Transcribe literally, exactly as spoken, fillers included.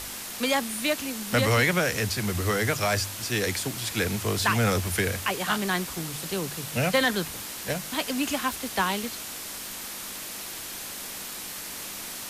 Men jeg er virkelig, virkelig... Man behøver ikke at, være, at, man behøver ikke at rejse til eksotiske lande for at sige, man er på ferie. Nej, jeg har min egen pool, så det er okay. Ja. Den er blevet brugt. Ja. Jeg har virkelig haft det dejligt.